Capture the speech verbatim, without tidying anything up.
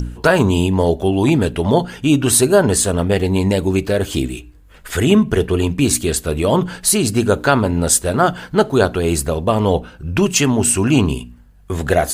Тайни има около името му и досега не са намерени неговите архиви. В Рим, пред Олимпийския стадион, се издига каменна стена, на която е издълбано «Дуче Мусолини». В град